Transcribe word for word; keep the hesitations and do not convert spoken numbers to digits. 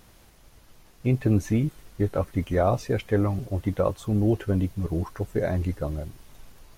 Intensiv wird auf die Glasherstellung und die dazu notwendigen Rohstoffe eingegangen.